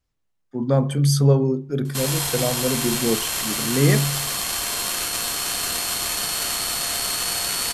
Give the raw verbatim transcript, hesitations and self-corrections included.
Buradan tüm Slav ırkına da selamları bir borç bilirim. Neyi?